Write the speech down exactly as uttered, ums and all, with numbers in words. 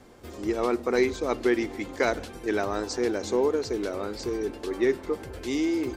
y a Valparaíso a verificar el avance de las obras, el avance del proyecto y